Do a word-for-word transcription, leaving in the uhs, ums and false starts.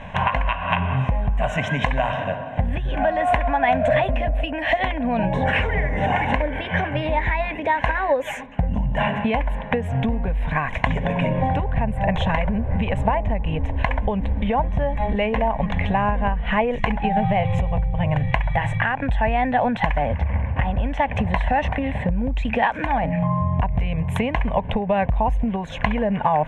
dass ich nicht lache. Wie überlistet man einen dreiköpfigen Höllenhund? Und wie kommen wir hier heil wieder raus? Nun dann. Jetzt bist du gefragt. Hier beginnt. Du kannst entscheiden, wie es weitergeht und Jonte, Leila und Clara heil in ihre Welt zurückbringen. Das Abenteuer in der Unterwelt. Ein interaktives Hörspiel für Mutige ab neun. Ab dem zehnten Oktober kostenlos spielen auf